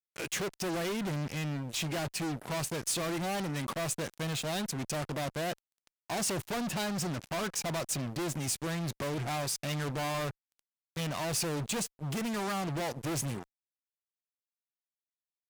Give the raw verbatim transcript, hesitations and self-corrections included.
a trip delayed, and, and she got to cross that starting line and then cross that finish line, so we talk about that. Also, fun times in the parks. How about some Disney Springs, Boathouse, Hangar Bar, and also just getting around Walt Disney World.